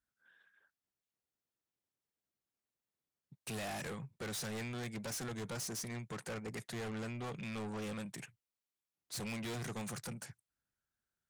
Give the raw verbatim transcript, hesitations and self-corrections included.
Claro, pero sabiendo de que pase lo que pase, sin importar de qué estoy hablando, no voy a mentir. Según yo es reconfortante.